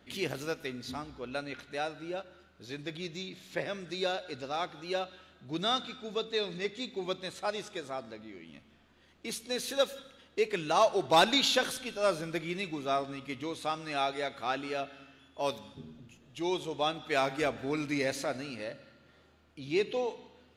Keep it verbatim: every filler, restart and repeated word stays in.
कि हज़रत इंसान को अल्लाह ने इख्तियार दिया, ज़िंदगी दी, फ़हम दिया, इदराक दिया, गुनाह की कुव्वतें और नेकी कुव्वतें सारी इसके साथ लगी हुई हैं। इसने सिर्फ एक लाउबाली शख्स की तरह ज़िंदगी नहीं गुजारनी कि जो सामने आ गया खा लिया और जो ज़ुबान पे आ गया बोल दी, ऐसा नहीं है। ये तो